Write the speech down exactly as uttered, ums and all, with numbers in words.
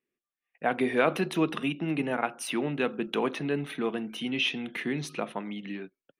Er gehörte zur dritten Generation der bedeutenden florentinischen Künstlerfamilie.